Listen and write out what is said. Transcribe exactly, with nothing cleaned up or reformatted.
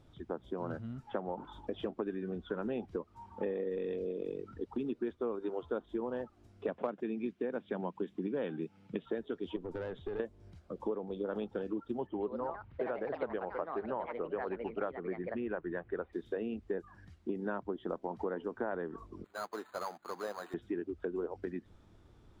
situazione, mm-hmm. diciamo, c'è un po' di ridimensionamento eh, e quindi questa è una dimostrazione che a parte l'Inghilterra siamo a questi livelli, nel senso che ci potrà essere ancora un miglioramento nell'ultimo turno. Per adesso abbiamo fatto il nostro, abbiamo recuperato per il Milan, vedi anche la stessa Inter, il Napoli ce la può ancora giocare, il Napoli sarà un problema gestire tutte e due le competizioni.